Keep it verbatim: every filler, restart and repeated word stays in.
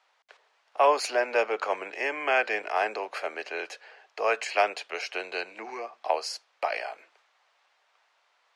Ausländer bekommen immer den Eindruck vermittelt, Deutschland bestünde nur aus Bayern.